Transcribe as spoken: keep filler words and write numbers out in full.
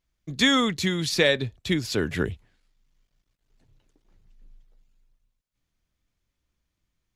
due to said tooth surgery.